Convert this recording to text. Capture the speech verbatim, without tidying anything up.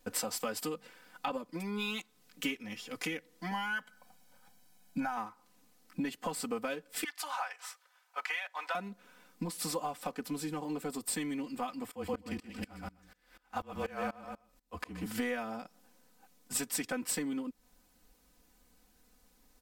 jetzt hast, weißt du? Aber nee, geht nicht, okay? Na, nicht possible, weil viel zu heiß. Okay? Und dann musst du so, ah fuck, jetzt muss ich noch ungefähr so zehn Minuten warten, bevor ich meinen Tee trinken kann. Aber wer, okay, wer sitzt sich dann zehn Minuten